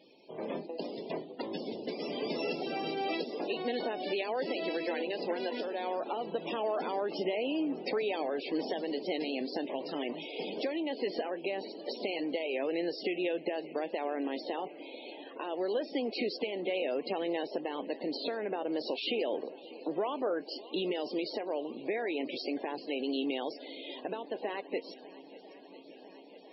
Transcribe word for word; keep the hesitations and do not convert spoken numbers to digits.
Eight minutes after the hour. Thank you for joining us. We're in the third hour of the Power Hour today, three hours from seven to ten a.m. Central Time. Joining us is our guest, Stan Deyo, and in the studio, Doug Breithauer and myself. Uh, we're listening to Stan Deyo telling us about the concern about a missile shield. Robert emails me several very interesting, fascinating emails about the fact that